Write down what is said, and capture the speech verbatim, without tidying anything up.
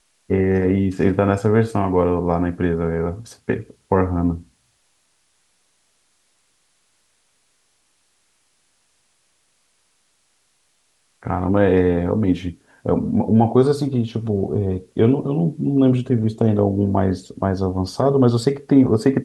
É, e ele tá nessa versão agora lá na empresa, é o S P for HANA. Caramba, é realmente. É uma uma coisa assim que, tipo, é, eu não, eu não, não lembro de ter visto ainda algum mais, mais avançado, mas eu sei que tem, eu sei que